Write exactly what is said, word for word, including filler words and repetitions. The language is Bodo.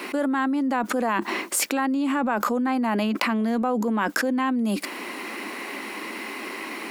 बोरमा मेन्दाफोरा सिख्लानि हाबाखौ नायनानै थांनो बावगोमाखो ना